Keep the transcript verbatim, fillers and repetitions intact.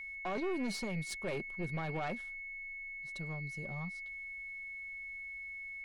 "Are you in the same scrape with my wife?" Mister Romsey asked.